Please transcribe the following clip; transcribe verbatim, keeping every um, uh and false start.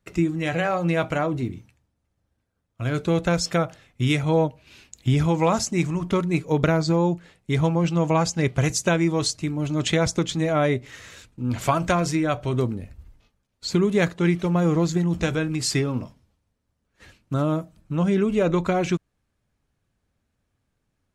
aktívne reálny a pravdivý. Ale je to otázka jeho, jeho vlastných vnútorných obrazov, jeho možno vlastnej predstavivosti, možno čiastočne aj fantázie a podobne. Sú ľudia, ktorí to majú rozvinuté veľmi silno. No, mnohí ľudia dokážu